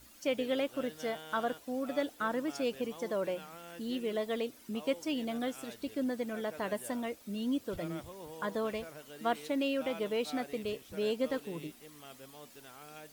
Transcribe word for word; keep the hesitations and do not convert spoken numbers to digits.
ചെടികളെക്കുറിച്ച് അവർ കൂടുതൽ അറിവ് ശേഖരിച്ചതോടെ ഈ വിളകളിൽ മികച്ച ഇനങ്ങൾ സൃഷ്ടിക്കുന്നതിനുള്ള തടസ്സങ്ങൾ നീങ്ങിത്തുടങ്ങി. അതോടെ വർഷനെയുടെ ഗവേഷണത്തിന്റെ വേഗത കൂടി.